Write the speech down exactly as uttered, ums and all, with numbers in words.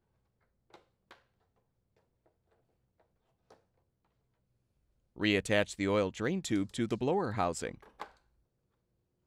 Reattach the oil drain tube to the blower housing.